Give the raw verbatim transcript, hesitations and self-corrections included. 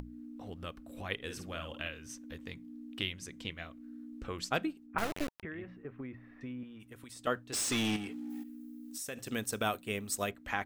holding up quite as well as I think games that came out post. I'd be I would be curious if we see if we start to see sentiments about games like Pac